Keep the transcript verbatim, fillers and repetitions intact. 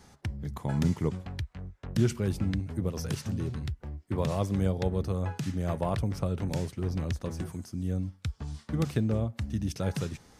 Willkommen im Club. Wir sprechen über das echte Leben. Über Rasenmäherroboter, die mehr Erwartungshaltung auslösen, als dass sie funktionieren. Über Kinder, die dich gleichzeitig